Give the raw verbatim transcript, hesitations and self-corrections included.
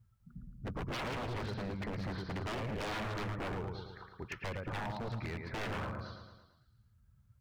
The proposed system consists of eight lines of roads, which fed parcels geared turns.